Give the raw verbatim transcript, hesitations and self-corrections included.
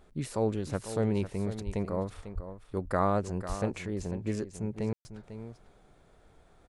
You soldiers you have soldiers so many have things so many to think of. Think of. Your guards Your and guards sentries and, and visits and things. And things.